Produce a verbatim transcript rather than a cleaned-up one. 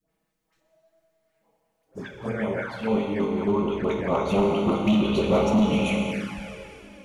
Cette première version était au niveau de l'opération de copie de cette institution.